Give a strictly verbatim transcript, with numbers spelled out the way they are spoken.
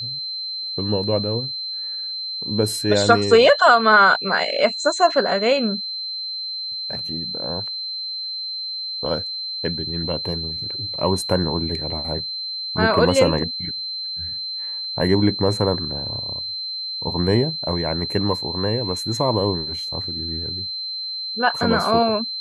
في الموضوع دوت. بس بس يعني شخصيتها مع مع احساسها في الاغاني. اكيد اه. طيب تحب مين بقى تاني؟ او استنى اقول لك على حاجه. ممكن هقول لي مثلا انت. اجيب لك هجيب لك مثلا آه، اغنيه، او يعني كلمه في اغنيه، بس دي صعبه قوي مش هتعرفي تجيبيها دي. لا انا خمس اه. فروق